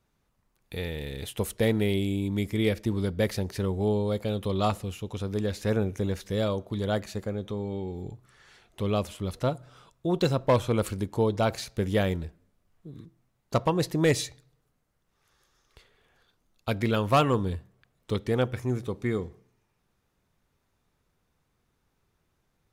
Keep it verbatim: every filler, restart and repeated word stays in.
ε, στο φταίνε οι μικροί αυτοί που δεν παίξαν, ξέρω εγώ, έκανε το λάθος, ο Κωνσταντέλιας σέρνεται τελευταία, ο Κουλιεράκης έκανε το, το λάθος, όλα αυτά. Ούτε θα πάω στο ελαφρυντικό, εντάξει παιδιά είναι. Θα πάμε στη μέση. Αντιλαμβάνομαι το ότι ένα παιχνίδι το οποίο